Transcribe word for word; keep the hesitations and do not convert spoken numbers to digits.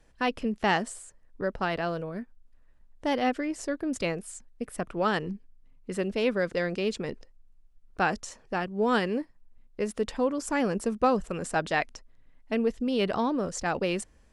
"I confess," replied Eleanor, "that every circumstance, except one, is in favor of their engagement, but that one is the total silence of both on the subject, and with me it almost outweighs